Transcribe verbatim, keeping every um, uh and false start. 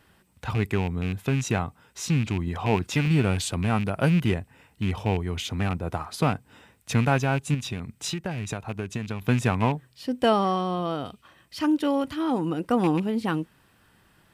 他会给我们分享信主以后经历了什么样的恩典，以后有什么样的打算，请大家敬请期待一下他的见证分享哦。是的，上周他我们跟我们分享